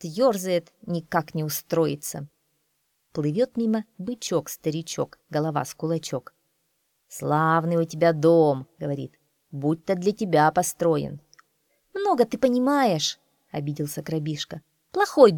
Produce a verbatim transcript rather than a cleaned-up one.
ёрзает, никак не устроится. Плывет мимо бычок-старичок, голова с кулачок. «Славный у тебя дом», — говорит, — «будь-то для тебя построен». «Много ты понимаешь», — обиделся Грабишка. «Плохой